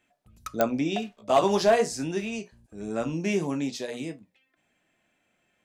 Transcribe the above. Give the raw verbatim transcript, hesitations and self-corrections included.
लंबी बाबू मोशाय, जिंदगी लंबी होनी चाहिए,